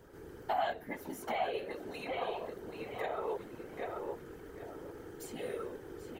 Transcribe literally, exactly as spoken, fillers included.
Uh, Christmas Day, we will we go, go, go to, to